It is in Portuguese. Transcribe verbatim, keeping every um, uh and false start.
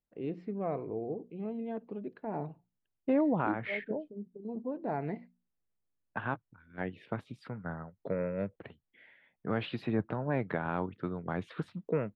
esse valor em uma miniatura de carro. Eu E pior que acho, assim, eu não vou dar, né? rapaz, faça isso não, compre. Eu acho que seria tão legal e tudo mais. Se você encon-